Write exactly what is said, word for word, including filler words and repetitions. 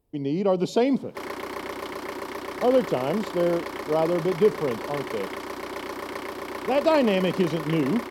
we need are the same thing. Other times, they're rather a bit different, aren't they? That dynamic isn't new.